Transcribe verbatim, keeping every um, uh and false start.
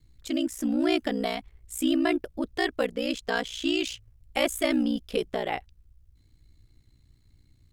झनिंग समूहें कन्नै सीमैंट उत्तर प्रदेश दा शीर्श ऐस्स ऐम्म ई खेतर ऐ।